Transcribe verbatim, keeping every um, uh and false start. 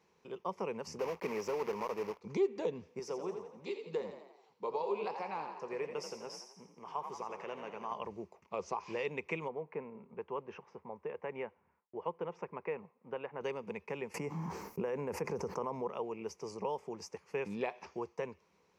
الاثر النفسي ده ممكن يزود المرض يا دكتور؟ جدا يزوده جدا. بقول لك انا. طب يا ريت بس الناس نحافظ على كلامنا يا جماعه ارجوكم. اه صح، لان الكلمه ممكن بتودي شخص في منطقه تانية، وحط نفسك مكانه. ده اللي احنا دايما بنتكلم فيه، لان فكره التنمر او الاستظراف والاستخفاف لا والتنكيل